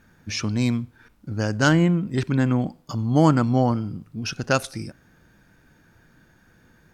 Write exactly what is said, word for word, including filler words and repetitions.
שונים, ועדיין יש בינינו המון המון, כמו שכתבתי,